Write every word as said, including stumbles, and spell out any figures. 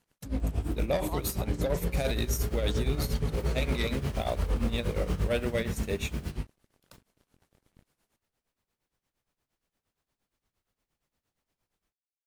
The lockers and golf caddies were used for hanging out near the railway station.